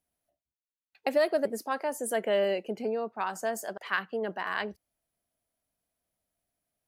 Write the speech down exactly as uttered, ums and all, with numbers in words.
I feel like with this podcast is like a continual process of packing a bag.